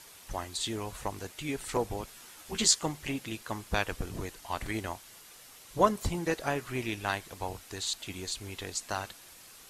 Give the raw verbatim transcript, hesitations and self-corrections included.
point zero from the D F robot, which is completely compatible with Arduino. One thing that I really like about this T D S meter is that